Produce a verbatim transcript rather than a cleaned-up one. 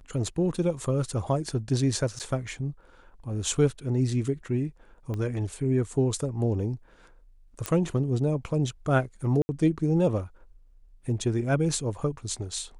Transported at first to heights of dizzy satisfaction by the swift and easy victory of their inferior force that morning, the Frenchman was now plunged back and more deeply than ever into the abyss of hopelessness.